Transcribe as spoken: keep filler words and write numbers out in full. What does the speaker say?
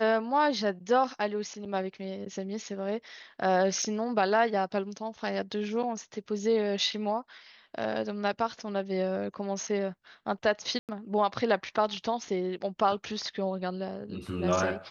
Heu, moi, j'adore aller au cinéma avec mes amis, c'est vrai. Heu, sinon, bah là, il y a pas longtemps, enfin il y a deux jours, on s'était posé euh, chez moi, euh, dans mon appart, on avait euh, commencé euh, un tas de films. Bon, après, la plupart du temps, c'est on parle plus qu'on regarde la, Mhm, la série. ouais.